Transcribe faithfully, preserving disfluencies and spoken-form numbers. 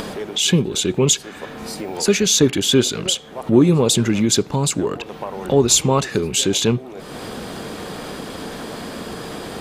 symbol sequence, such as safety systems, where you must introduce a password, or the smart home system,